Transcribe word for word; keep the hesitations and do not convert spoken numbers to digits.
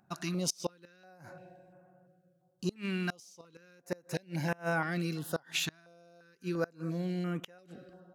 أقم الصلاة إن الصلاة تنهى عن الفحشاء والمنكر